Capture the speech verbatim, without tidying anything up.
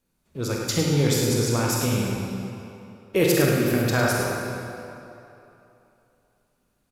It was like ten years since his last game. It's gonna be fantastic.